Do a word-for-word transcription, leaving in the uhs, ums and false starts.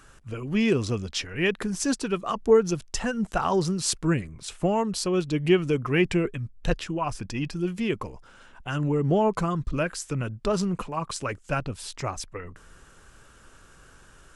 The wheels of the chariot consisted of upwards of ten thousand springs, formed so as to give the greater impetuosity to the vehicle, and were more complex than a dozen clocks like that of Strasbourg.